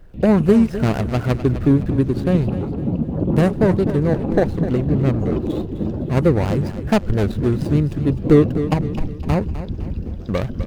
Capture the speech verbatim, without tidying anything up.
All these, however, have been proved to be the same. Therefore they cannot possibly be numbers. Otherwise, happiness will seem to be built up, out, but